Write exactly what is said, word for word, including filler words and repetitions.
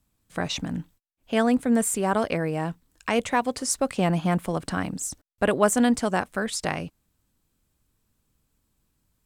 Freshman. Hailing from the Seattle area, I had traveled to Spokane a handful of times, but it wasn't until that first day